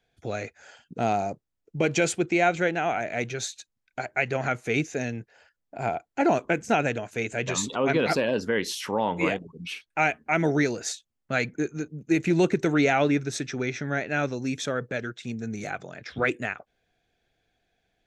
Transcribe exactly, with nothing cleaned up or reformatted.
play. Uh, but just with the Avs right now, I, I just I, I don't have faith, and uh, I don't. It's not that I don't have faith. I just I was gonna I'm, say that is very strong yeah, language. I I'm a realist. Like the, the, if you look at the reality of the situation right now, the Leafs are a better team than the Avalanche right now.